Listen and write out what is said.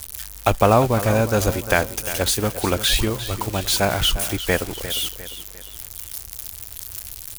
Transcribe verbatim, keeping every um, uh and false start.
El palau va quedar deshabitat i la seva col·lecció va començar a sofrir pèrdues.